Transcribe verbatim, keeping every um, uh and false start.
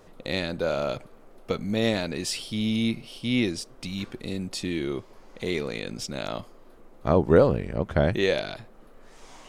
And uh, but man, is he he is deep into aliens now. Oh, really? Okay. Yeah.